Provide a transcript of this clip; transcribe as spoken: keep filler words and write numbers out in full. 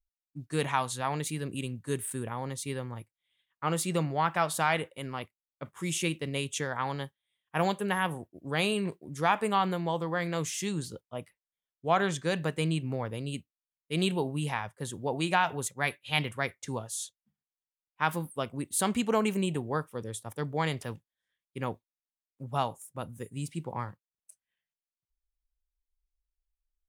good houses. I want to see them eating good food. I want to see them like I want to see them walk outside and like appreciate the nature. I want to I don't want them to have rain dropping on them while they're wearing no shoes. Like water's good, but they need more. They need they need what we have, because what we got was right handed right to us. Half of like we some people don't even need to work for their stuff. They're born into, you know, wealth, but th- these people aren't.